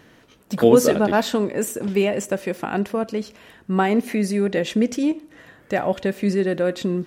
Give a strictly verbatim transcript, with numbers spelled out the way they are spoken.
Die große Großartig. Überraschung ist, wer ist dafür verantwortlich? Mein Physio, der Schmitti, der auch der Physio der deutschen